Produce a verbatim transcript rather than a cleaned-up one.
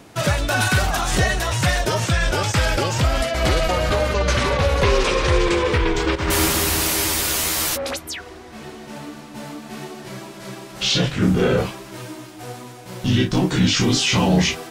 Chaque Lumber. Il est temps que les choses changent.